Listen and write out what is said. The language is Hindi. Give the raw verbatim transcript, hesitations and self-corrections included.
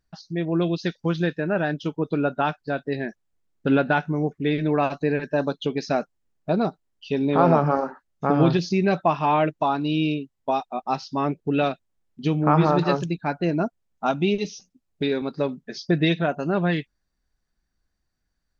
में वो लोग उसे खोज लेते हैं ना रैंचो को, तो लद्दाख जाते हैं। तो लद्दाख में वो प्लेन उड़ाते रहता है बच्चों के साथ, है ना, खेलने हाँ वाला। हाँ हाँ हाँ तो वो हाँ जो सीन है, पहाड़, पानी, पा, आसमान खुला, जो हाँ मूवीज हाँ में हाँ जैसे दिखाते हैं ना, अभी इस पे- मतलब इस पे देख रहा था ना भाई,